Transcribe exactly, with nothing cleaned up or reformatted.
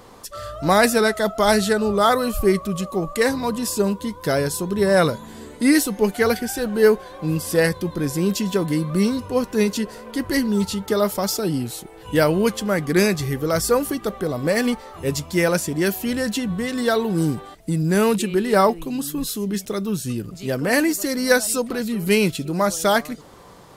mas ela é capaz de anular o efeito de qualquer maldição que caia sobre ela. Isso porque ela recebeu um certo presente de alguém bem importante que permite que ela faça isso. E a última grande revelação feita pela Merlin é de que ela seria filha de Belialuin e não de Belial, como os fansubs traduziram. E a Merlin seria a sobrevivente do massacre